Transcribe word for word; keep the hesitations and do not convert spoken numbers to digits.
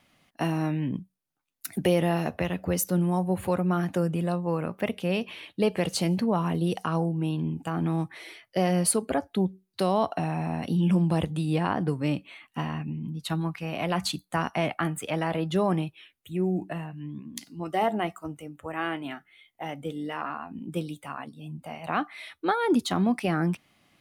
um, per, per questo nuovo formato di lavoro, perché le percentuali aumentano, eh, soprattutto eh, in Lombardia, dove ehm, diciamo che è la città, è, anzi è la regione più ehm, moderna e contemporanea eh, della, dell'Italia intera, ma diciamo che anche